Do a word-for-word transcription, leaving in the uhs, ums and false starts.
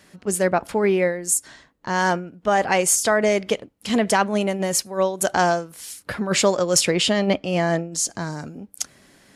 Was there about four years. Um, but I started get, kind of dabbling in this world of commercial illustration and um,